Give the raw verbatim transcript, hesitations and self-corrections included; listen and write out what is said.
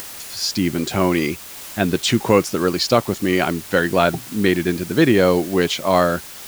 Steve and Tony. And the two quotes that really stuck with me, I'm very glad made it into the video, which are,